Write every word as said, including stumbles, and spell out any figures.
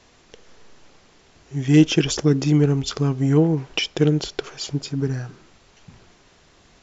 вечер с владимиром соловьевым четырнадцатого сентября